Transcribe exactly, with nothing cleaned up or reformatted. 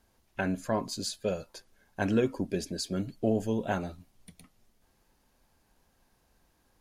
and Francis Wirth, and local businessman Orville Allen.